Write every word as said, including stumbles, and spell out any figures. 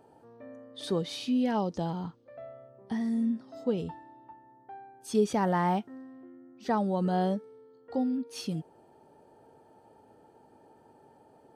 所需要的恩惠。接下来，让我们恭请